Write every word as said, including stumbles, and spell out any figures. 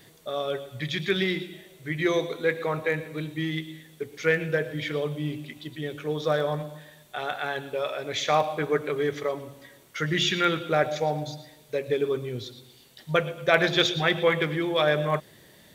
uh, digitally video-led content will be the trend that we should all be keeping a close eye on, uh, and, uh, and a sharp pivot away from traditional platforms that deliver news. But that is just my point of view. I am not